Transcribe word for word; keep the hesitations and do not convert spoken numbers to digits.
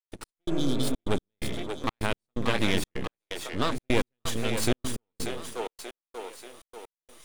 I had some daddy issues, not the attention and